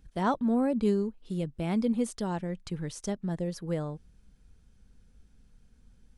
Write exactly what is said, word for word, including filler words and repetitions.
Without more ado, he abandoned his daughter to her stepmother's will.